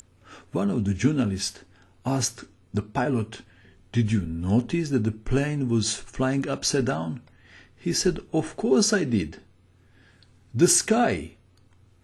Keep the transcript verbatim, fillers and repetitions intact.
One of the journalists asked the pilot, "Did you notice that the plane was flying upside down?" He said, "Of course I did. The sky